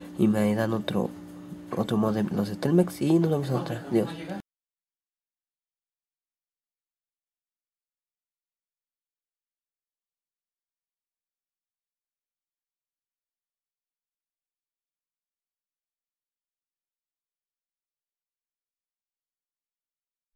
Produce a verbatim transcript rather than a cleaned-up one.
y me dan otro otro modem, los de Telmex, y nos vemos a otra. Adiós.